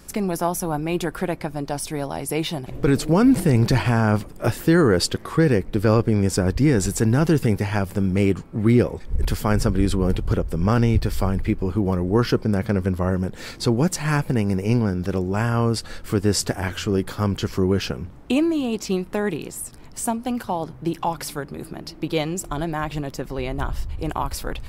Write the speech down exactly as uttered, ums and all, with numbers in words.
Ruskin was also a major critic of industrialization. But it's one thing to have a theorist, a critic, developing these ideas. It's another thing to have them made real, to find somebody who's willing to put up the money, to find people who want to worship in that kind of environment. So what's happening in England that allows for this to actually come to fruition? In the eighteen thirties, something called the Oxford Movement begins, unimaginatively enough, in Oxford.